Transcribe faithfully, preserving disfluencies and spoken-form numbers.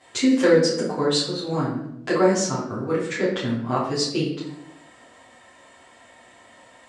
Two-thirds of the course was won. The grasshopper would have tripped him off his feet.